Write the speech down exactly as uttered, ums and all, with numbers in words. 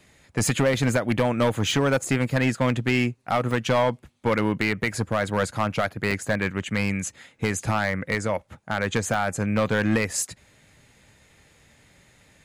The situation is that we don't know for sure that Stephen Kenny is going to be out of a job, but it would be a big surprise were his contract to be extended, which means his time is up. And it just adds another list